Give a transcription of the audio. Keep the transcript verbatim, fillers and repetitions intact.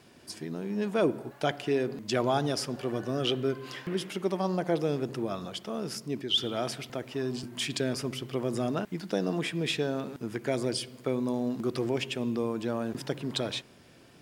no i innych wełku. Takie działania są prowadzone, żeby być przygotowany na każdą ewentualność. To jest nie pierwszy raz, już takie ćwiczenia są przeprowadzane i tutaj no, musimy się wykazać pełną gotowością do działań w takim czasie.